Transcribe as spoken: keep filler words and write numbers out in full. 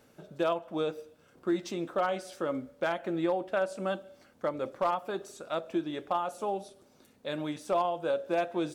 dealt with preaching Christ from back in the Old Testament, from the prophets up to the apostles. And we saw that that was